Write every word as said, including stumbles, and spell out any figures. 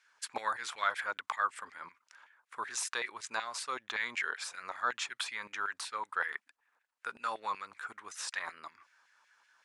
Once more his wife had to part from him, for his state was now so dangerous and the hardships he endured so great that no woman could withstand them.